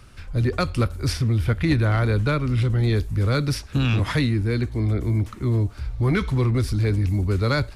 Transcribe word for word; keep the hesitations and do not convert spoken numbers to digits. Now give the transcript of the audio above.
اللي أطلق اسم الفقيدة على دار الجمعيات برادس. نحيي ذلك ونكبر مثل هذه المبادرات.